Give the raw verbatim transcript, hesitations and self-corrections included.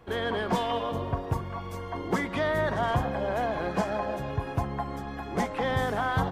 Anymore. We can't hide. We can't hide.